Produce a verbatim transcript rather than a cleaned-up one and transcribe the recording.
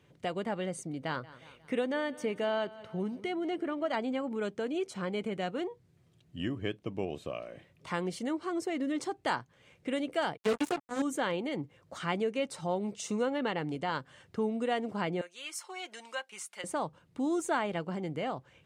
다고 답을 했습니다. 그러나 제가 돈 때문에 그런 것 아니냐고 물었더니 좌의 대답은 You hit the bullseye. 당신은 황소의 눈을 쳤다. 그러니까 여기서 bullseye는 관역의 정중앙을 말합니다. 동그란 관역이 소의 눈과 비슷해서 bullseye라고 하는데요.